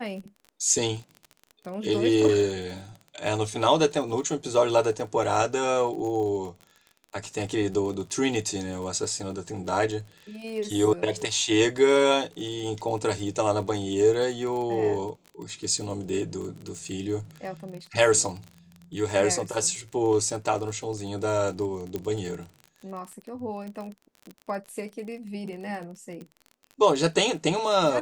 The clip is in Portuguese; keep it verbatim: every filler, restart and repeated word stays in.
também. Sim. Então os dois foram. Ele. É, no final da tem- no último episódio lá da temporada, o. Aqui tem aquele do, do Trinity, né? O assassino da Trindade. Que o Isso. Dexter chega e encontra a Rita lá na banheira e É, o. Eu esqueci o nome dele, do, do filho. eu também esqueci. Harrison. E o Harrison tá, Harrison. tipo, sentado no chãozinho da, do, do banheiro. Nossa, que horror. Então pode ser que ele vire, né? Não sei. Bom, já tem, tem uma, Já